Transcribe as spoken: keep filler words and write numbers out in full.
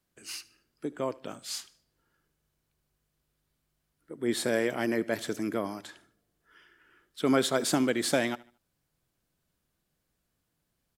But God does. But we say, I know better than God. It's almost like somebody saying,